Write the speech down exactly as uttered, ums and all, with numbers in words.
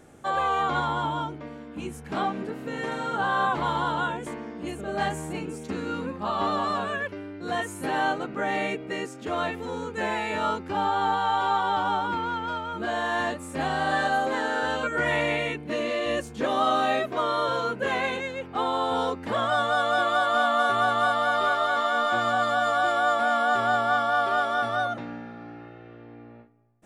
He's come to fill our hearts, His blessings to impart. Let's celebrate this joyful day, oh come. Let's celebrate this joyful day, oh come.